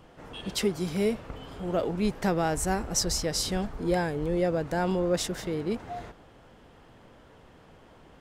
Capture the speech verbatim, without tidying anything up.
icyo gihe uritabaza association yanyu y'abadamu b'abashoferi